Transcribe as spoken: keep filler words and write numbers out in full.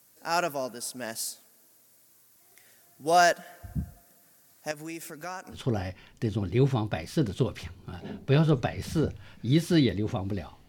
out of all this mess? What have we forgotten? 出来这种流芳百世的作品啊，不要说百世，一世也流芳不了。